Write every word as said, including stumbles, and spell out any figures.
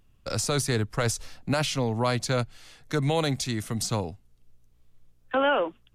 Associated Press national writer. Good morning to you from Seoul. Hello.